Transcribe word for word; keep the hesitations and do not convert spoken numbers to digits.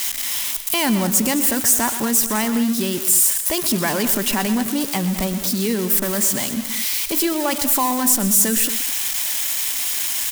And once again, folks, that was Riley Yates. Thank you, Riley, for chatting with me, and thank you for listening. If you would like to follow us on social